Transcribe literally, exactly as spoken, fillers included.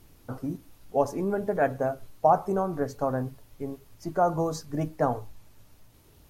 Takoyaki was invented at the Parthenon Restaurant in Chicago's Greektown.